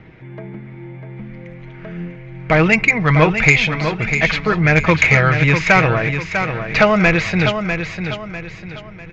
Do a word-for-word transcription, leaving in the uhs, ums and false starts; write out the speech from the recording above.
By linking remote By linking patients remote with patients expert medical care via satellite, via satellite telemedicine, is, telemedicine is